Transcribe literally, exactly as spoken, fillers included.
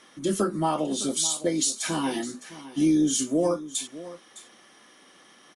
different models of space-time use warped